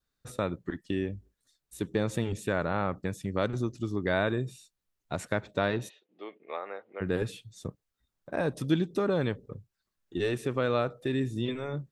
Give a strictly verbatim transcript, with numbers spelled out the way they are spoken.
engraçado, porque você pensa em Ceará, pensa em vários outros lugares, as capitais do lá, né, Nordeste, são, é tudo litorâneo, pô. E aí você vai lá, Teresina.